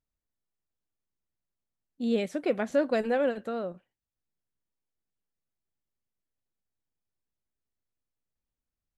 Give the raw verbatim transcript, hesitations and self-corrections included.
¿Y eso qué pasó? Cuéntamelo todo.